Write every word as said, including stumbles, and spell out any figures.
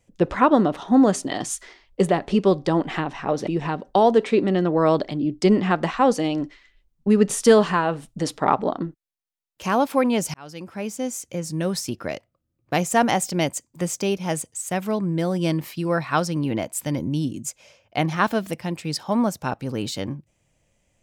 The problem of homelessness is that people don't have housing. You have all the treatment in the world and you didn't have the housing, we would still have this problem. California's housing crisis is no secret. By some estimates, the state has several million fewer housing units than it needs, and half of the country's homeless population